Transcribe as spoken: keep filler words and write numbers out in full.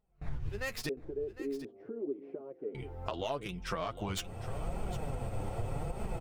The next incident is truly shocking. A logging truck was